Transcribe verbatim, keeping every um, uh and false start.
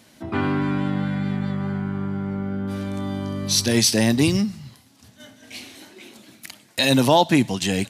Stay standing. And of all people, Jake,